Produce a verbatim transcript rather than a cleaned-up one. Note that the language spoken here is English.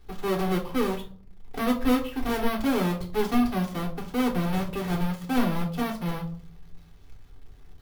before the whole court, and reproached with having dared to present himself before them after having slain Chasmos.